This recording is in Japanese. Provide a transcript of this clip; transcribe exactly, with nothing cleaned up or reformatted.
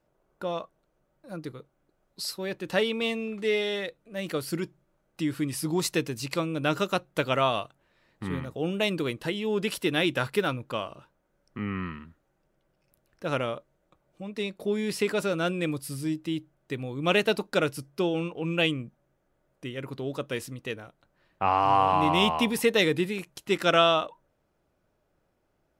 がなんていうかそうやって対面で何かをするっていう風に過ごしてた時間が長かったから、うん、そういうなんかオンラインとかに対応できてないだけなのか、うん、だから本当にこういう生活が何年も続いていっても生まれた時からずっとオ ン, オンラインでやること多かったですみたいなあ、ね、ネイティブ世代が出てきてから